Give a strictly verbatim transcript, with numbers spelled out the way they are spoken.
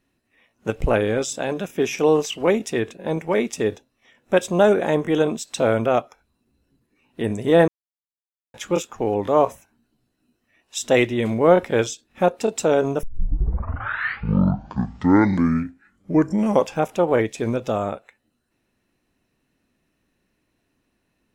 The players and officials waited and waited, but no ambulance turned up. In the end, the match was called off. Stadium workers had to turn the Dandy would not have to wait in the dark.